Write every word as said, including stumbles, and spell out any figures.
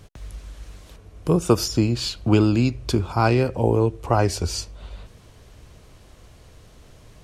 Both of these will lead to higher oil prices.